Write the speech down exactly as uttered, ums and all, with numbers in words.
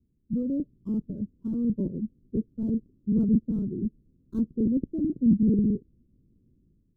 British author Howard Gold describes Wabi Sabi as the wisdom and beauty